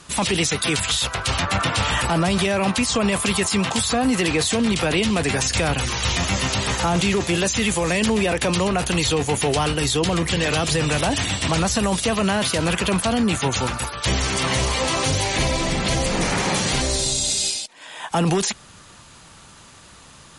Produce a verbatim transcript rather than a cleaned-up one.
fampielezan-kevitra. Anaingy aram-piso any Afrika Atsimo kosa ny delegasion'ny Bahrain Madagasikara. Andry Robela sy Rivolaino iaraka aminao anatin'izao vaovao alina izao manolotra ny arabo izay mirahalahy manasanao am-pitiavana ary anaraka hatramin'ny farany ny vaovao. Anombotsika